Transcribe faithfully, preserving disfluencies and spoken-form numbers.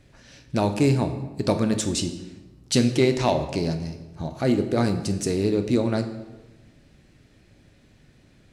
老家吼，伊大部分的厝是前家套后家安尼，吼，啊伊着表现真侪迄个，比如讲咱